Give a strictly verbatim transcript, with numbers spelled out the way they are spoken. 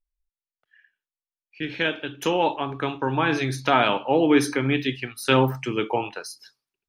He had a tough, uncompromising style, always committing himself to the contest.